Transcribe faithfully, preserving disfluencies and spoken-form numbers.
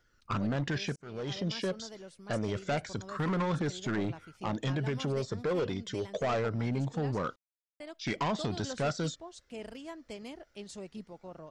on mentorship relationships and the effects of criminal history on individuals' ability to acquire meaningful work. She also discusses